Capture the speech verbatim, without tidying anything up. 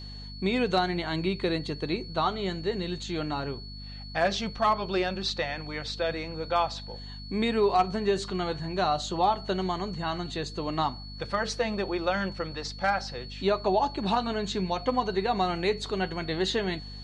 మీరు దానిని అంగీకరించితిరి, దాని యందే నిలిచి ఉన్నారు. As you probably understand, we are studying the gospel. మీరు అర్థం చేసుకున్న విధంగా సువార్తను మనం ధ్యానం చేస్తూ ఉన్నాం. The first thing that we learn from this passage, ఈ యొక్క వాక్య భాగం నుంచి మొట్టమొదటిగా మనం నేర్చుకున్నటువంటి విషయం